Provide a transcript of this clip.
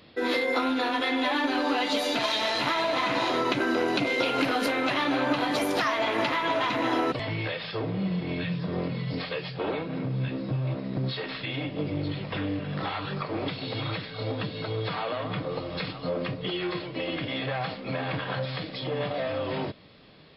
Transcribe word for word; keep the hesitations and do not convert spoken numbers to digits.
Oh, not another word, just la la la. It goes around the world, just la la la. C'est fou, c'est fou, c'est fini, Marco. Alors, you be that man, yeah.